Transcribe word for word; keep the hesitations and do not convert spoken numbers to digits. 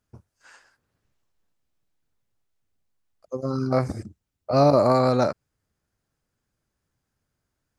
اه اه, آه لا.